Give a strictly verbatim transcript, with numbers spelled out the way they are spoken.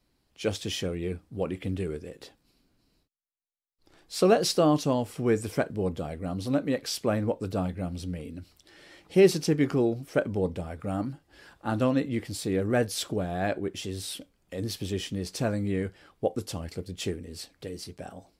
just to show you what you can do with it. So let's start off with the fretboard diagrams, and let me explain what the diagrams mean. Here's a typical fretboard diagram, and on it you can see a red square which is in this position is telling you what the title of the tune is, Daisy Bell.